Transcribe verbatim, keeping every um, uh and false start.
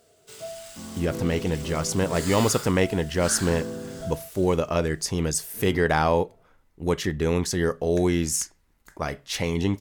You have to make an adjustment. Like, you almost have to make an adjustment before the other team has figured out what you're doing. So you're always like changing